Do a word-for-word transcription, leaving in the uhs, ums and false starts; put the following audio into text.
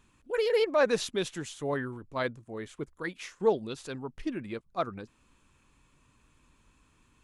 "What do you mean by this, Mister Sawyer?" replied the voice, with great shrillness and rapidity of utterance.